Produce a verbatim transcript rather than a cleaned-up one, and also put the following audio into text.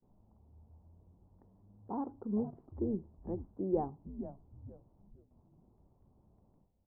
Парк мечты, Россия.